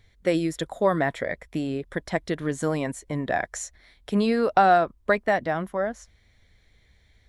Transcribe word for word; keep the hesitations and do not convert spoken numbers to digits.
they used a core metric, the Protected Resilience Index. Can you uh, break that down for us?